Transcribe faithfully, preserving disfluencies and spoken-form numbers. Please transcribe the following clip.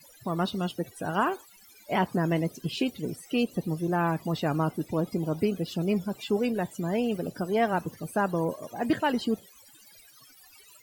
ממש ממש בקצרה. את מאמנת אישית ועסקית, את מובילה, כמו שאמרתי, פרויקטים רבים ושונים הקשורים לעצמאים ולקריירה, בכנסה, בכלל אישיות